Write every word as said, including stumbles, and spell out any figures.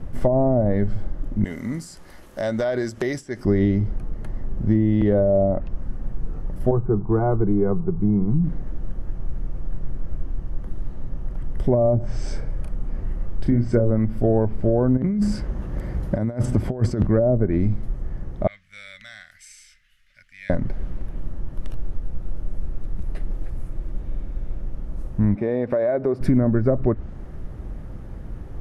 five newtons, and that is basically the uh, force of gravity of the beam plus two thousand seven hundred forty-four newtons, and that's the force of gravity of the mass at the end. Okay, if I add those two numbers up, what